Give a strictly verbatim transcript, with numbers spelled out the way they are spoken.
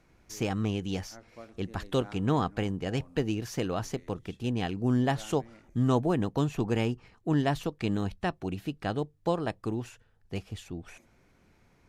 a medias. El pastor que no aprende a despedirse lo hace porque tiene algún lazo no bueno con su grey, un lazo que no está purificado por la cruz de Jesús.